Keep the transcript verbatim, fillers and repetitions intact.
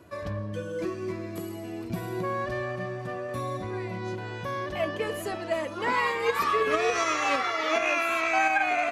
And get some of that nice.